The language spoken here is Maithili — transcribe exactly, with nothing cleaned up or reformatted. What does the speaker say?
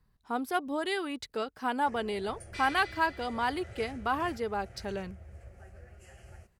हमसब भोरे उठि कऽ खाना बनेलहुँ, खाना खा कऽ मालिककेँ बाहर जयबाक छलनि।